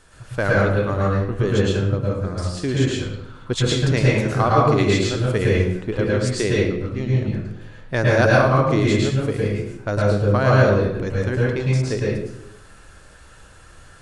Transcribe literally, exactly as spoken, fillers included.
founded on a provision of the Constitution, which contains an obligation of faith to every state of the Union, and that obligation of faith has been violated by thirteen states.